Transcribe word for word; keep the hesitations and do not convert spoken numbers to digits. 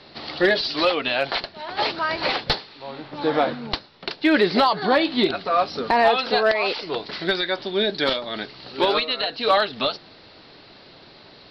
We're slow, Dad. Oh, mine. Stay back. Dude, it's not breaking. That's awesome. That How is great. that possible? Because I got the lid uh, on it. Well, we did that too. Ours busted.